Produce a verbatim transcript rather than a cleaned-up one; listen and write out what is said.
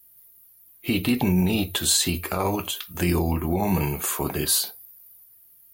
He didn't need to seek out the old woman for this.